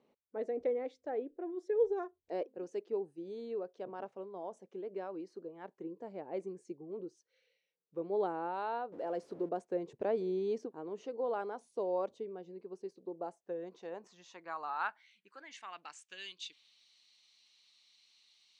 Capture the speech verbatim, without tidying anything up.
Mas a internet tá aí pra você usar. É, pra você que ouviu, aqui a Mara falando, nossa, que legal isso, ganhar trinta reais em segundos. Vamos lá, ela estudou bastante pra isso, ela não chegou lá na sorte, eu imagino que você estudou bastante antes de chegar lá. E quando a gente fala bastante...